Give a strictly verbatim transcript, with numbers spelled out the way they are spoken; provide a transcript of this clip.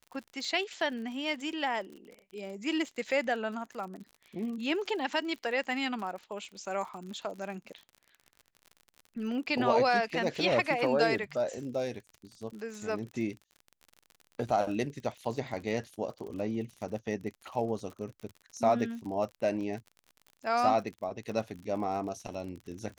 كنت شايفة ان هي دي اللي يعني دي الاستفادة اللي انا هطلع منها. مم. يمكن افادني بطريقة تانية انا معرفهاش بصراحة، مش هقدر انكر. ممكن هو اكيد هو كان كده في كده في حاجة فوائد بقى indirect. اندايركت بالظبط، يعني بالظبط. انت اتعلمتي تحفظي حاجات في وقت قليل، فده فادك، قوى ذاكرتك، ساعدك مم. في مواد تانية، اه ساعدك بعد كده في الجامعة مثلا تذاكري